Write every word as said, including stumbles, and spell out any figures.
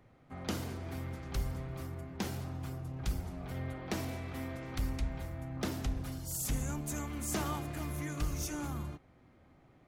Symptoms of confusion.